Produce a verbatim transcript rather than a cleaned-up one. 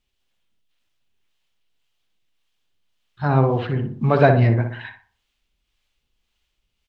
हाँ वो फिर मजा नहीं आएगा।